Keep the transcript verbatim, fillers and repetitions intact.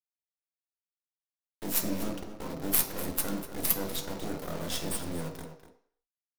Fundamentu ordezkaritza eta eskatu eta alaxe jaiarte.